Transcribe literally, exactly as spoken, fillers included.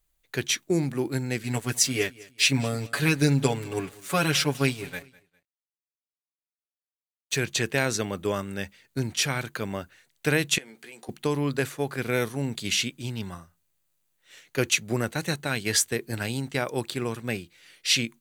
căci umblu în nevinovăție și mă încred în Domnul fără șovăire. Cercetează-mă, Doamne, încearcă-mă, trece-mi prin cuptorul de foc rărunchii și inima, căci bunătatea Ta este înaintea ochilor mei și